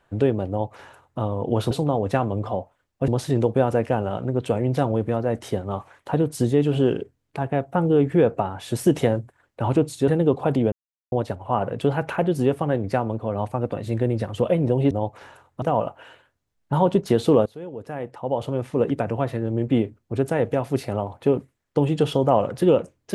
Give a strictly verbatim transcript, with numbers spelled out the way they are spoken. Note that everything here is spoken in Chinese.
队们哦，呃，我是送到我家门口，我什么事情都不要再干了，那个转运站我也不要再填了，他就直接就是大概半个月吧，十四天，然后就直接跟那个快递员跟我讲话的，就是他他就直接放在你家门口，然后发个短信跟你讲说，哎，你东西哦到了，然后就结束了。所以我在淘宝上面付了一百多块钱人民币，我就再也不要付钱了，就东西就收到了。这个